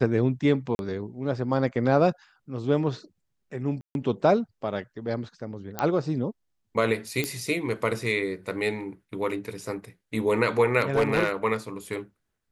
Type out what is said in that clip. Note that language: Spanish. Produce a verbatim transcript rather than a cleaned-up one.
de un tiempo, de una semana que nada, nos vemos en un punto tal para que veamos que estamos bien. Algo así, ¿no? Vale, sí, sí, sí, me parece también igual interesante. Y buena, buena, El buena, amor, buena solución.